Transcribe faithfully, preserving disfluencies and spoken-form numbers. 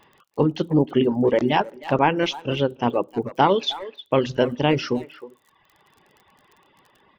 Com tot nucli emmurallat, Cabanes presentava portals pels d'entrar i sortir.